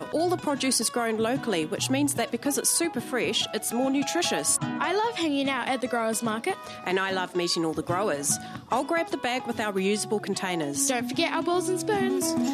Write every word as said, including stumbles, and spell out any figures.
All the produce is grown locally, which means that because it's super fresh, it's more nutritious. I love hanging out at the growers market. And I love meeting all the growers. I'll grab the bag with our reusable containers. Don't forget our bowls and spoons.